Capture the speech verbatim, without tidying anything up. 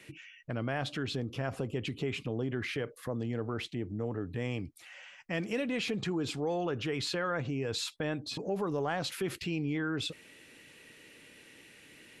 and a master's in Catholic educational leadership from the University of Notre Dame. And in addition to his role at JSerra, he has spent over the last fifteen years